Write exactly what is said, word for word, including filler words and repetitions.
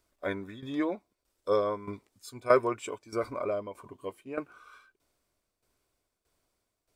ein Video. Ähm, zum Teil wollte ich auch die Sachen alle einmal fotografieren.